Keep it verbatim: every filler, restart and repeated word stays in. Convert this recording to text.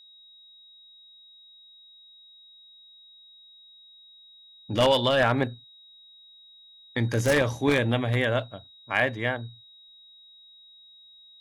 لا والله يا عم، انت زي اخويا انما هي لا عادي يعني.